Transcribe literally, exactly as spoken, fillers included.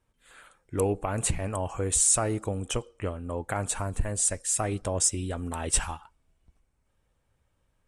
老闆請我去西貢竹洋路間餐廳食西多士飲奶茶